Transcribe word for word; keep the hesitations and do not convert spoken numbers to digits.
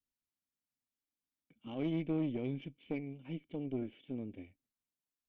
아이도 연습생 할 정도의 수준인데.